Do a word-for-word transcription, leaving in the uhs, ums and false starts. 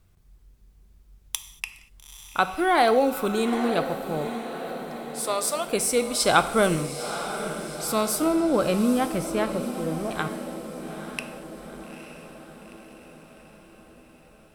Apera a ɛwɔ mfoni no mu yɛ kɔkɔɔ. Sonsono kɛseɛ bi hyɛ apera no. Sonsono no wɔ ani akɛseɛ akɛseɛ ne a